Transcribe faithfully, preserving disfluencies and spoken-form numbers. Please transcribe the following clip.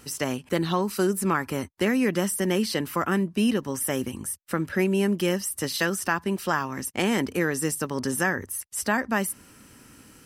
Day than Whole Foods Market. They're your destination for unbeatable savings. From premium gifts to show-stopping flowers and irresistible desserts. Start by...